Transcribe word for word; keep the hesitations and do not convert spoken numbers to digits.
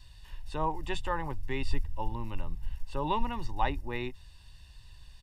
So just starting with basic aluminum. So aluminum's lightweight.